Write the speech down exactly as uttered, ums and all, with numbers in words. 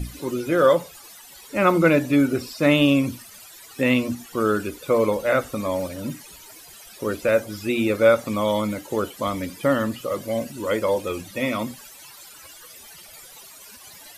equal to zero. And I'm going to do the same thing for the total ethanol in. Of course, that's Z of ethanol in the corresponding terms, so I won't write all those down.